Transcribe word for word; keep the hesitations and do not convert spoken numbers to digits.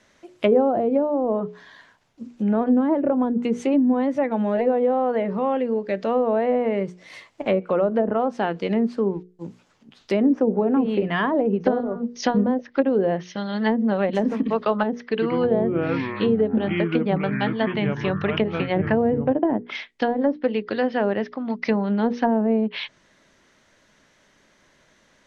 Ellos, ellos, no, no es el romanticismo ese, como digo yo, de Hollywood, que todo es eh, color de rosa, tienen su, tienen sus buenos Sí, finales y todo. son, son Mm. más crudas, son unas novelas un poco más crudas Crudas y de y pronto que de llaman más pronto la que atención llaman porque más al la fin y al cabo es atención. verdad. Todas las películas ahora es como que uno sabe